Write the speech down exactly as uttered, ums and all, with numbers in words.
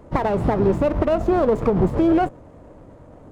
para establecer precio de los combustibles.